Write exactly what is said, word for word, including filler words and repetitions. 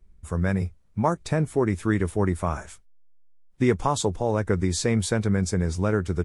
For many, Mark ten forty-three to forty-five. The Apostle Paul echoed these same sentiments in his letter to the